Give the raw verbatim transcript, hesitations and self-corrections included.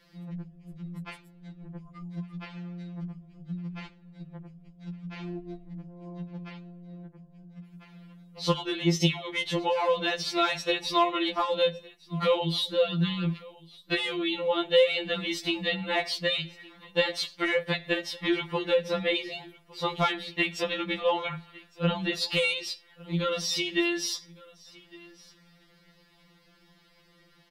So the listing will be tomorrow. That's nice. That's normally how that goes. The, the video in one day and the listing the next day. That's perfect. That's beautiful. That's amazing. Sometimes it takes a little bit longer, but on this case, we're gonna see this.